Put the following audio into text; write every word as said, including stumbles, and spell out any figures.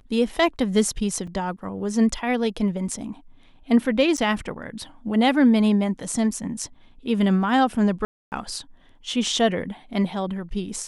The effect of this piece of doggerel was entirely convincing, and for days afterwards, whenever Minnie meant The Simpsons, even a mile from the brick house, she shuddered and held her peace.